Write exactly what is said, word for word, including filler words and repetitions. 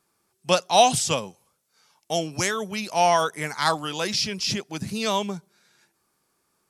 but also on where we are in our relationship with Him